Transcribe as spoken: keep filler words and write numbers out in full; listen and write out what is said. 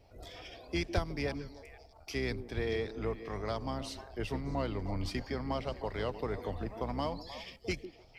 Y también que entre los programas es uno de los municipios más aporreados por el conflicto armado y